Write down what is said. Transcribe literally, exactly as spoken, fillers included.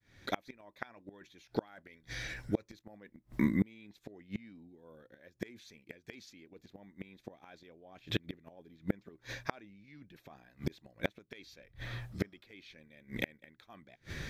I've seen all kind of words describing what this moment means for you, or as they've seen, as they see it, what this moment means for Isaiah Washington, given all that he's been through. How do you define this moment? That's what they say: vindication and and, and comeback.